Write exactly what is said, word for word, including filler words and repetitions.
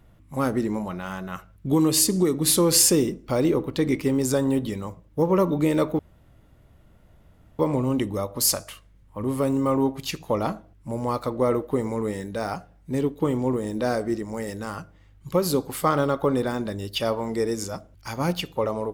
mu abiri mu munaana. Guno si gwe gusoose Paris okutegeka emizannyo gino, wabula gugenda kuba mulundi gwa kusatu oluvannyuma lw'okukikola mu mwaka gwa lukumi mu lwenda ne lukumi mu lwenda abiri mu ena, mpozzi okufaananako ne London ekyabungereza abaakikola mu